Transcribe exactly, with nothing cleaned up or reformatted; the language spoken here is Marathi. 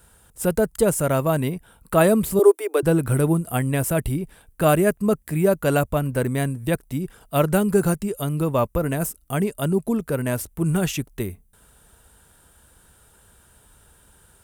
सततच्या सरावाने कायमस्वरूपी बदल घडवून आणण्यासाठी कार्यात्मक क्रियाकलापांदरम्यान व्यक्ती अर्धांगघाती अंग वापरण्यास आणि अनुकूल करण्यास पुन्हा शिकते.